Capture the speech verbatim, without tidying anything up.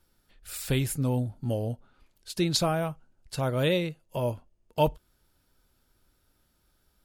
Faith No More. Sten Sejer takker af og op